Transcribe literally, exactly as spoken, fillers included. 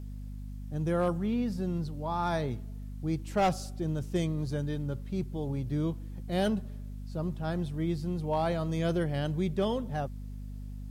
And there are reasons why we trust in the things and in the people we do, and sometimes reasons why, on the other hand, we don't have